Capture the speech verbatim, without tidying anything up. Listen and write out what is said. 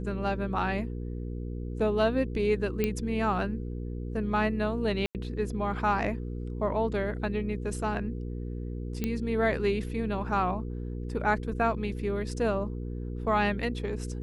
and love am I. Though love it be that leads me on, then mine no lineage is more high, or older underneath the sun. To use me rightly few know how, to act without me fewer still, for I am interest,